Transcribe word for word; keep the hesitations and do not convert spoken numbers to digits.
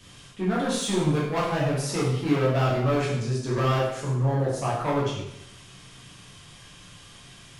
Do not assume that what I have said here about emotions is derived from normal psychology.